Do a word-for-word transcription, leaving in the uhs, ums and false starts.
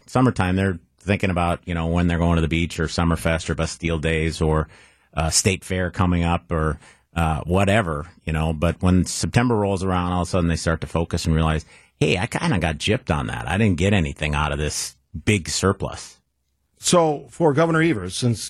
summertime, they're thinking about, you know, when they're going to the beach or Summerfest or Bastille Days or uh, State Fair coming up or uh, whatever, you know. But when September rolls around, all of a sudden they start to focus and realize, hey, I kind of got gypped on that. I didn't get anything out of this big surplus. So for Governor Evers, since